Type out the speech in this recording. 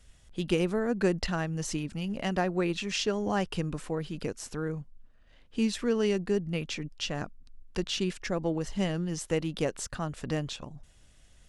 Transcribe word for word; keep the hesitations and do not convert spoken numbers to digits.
He gave her a good time this evening, and I wager she'll like him before he gets through. He's really a good-natured chap. The chief trouble with him is that he gets confidential.